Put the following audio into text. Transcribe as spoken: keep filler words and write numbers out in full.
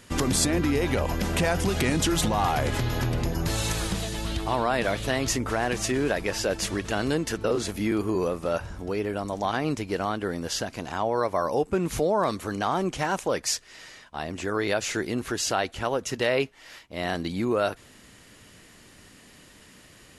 From San Diego, Catholic Answers Live. All right, our thanks and gratitude, I guess that's redundant, to those of you who have uh, waited on the line to get on during the second hour of our open forum for non-Catholics. I am Jerry Usher in for Cy Kellett today, and you... Uh,